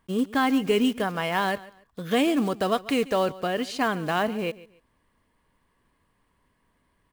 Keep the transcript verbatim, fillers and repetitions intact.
کاریگری کا معیار غیر متوقع طور پر شاندار ہے۔